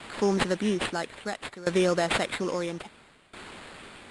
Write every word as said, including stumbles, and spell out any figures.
forms of abuse like threats to reveal their sexual orientation.